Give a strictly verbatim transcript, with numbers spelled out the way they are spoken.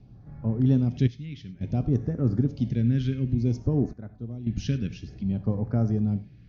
O ile na wcześniejszym etapie te rozgrywki trenerzy obu zespołów traktowali przede wszystkim jako okazję na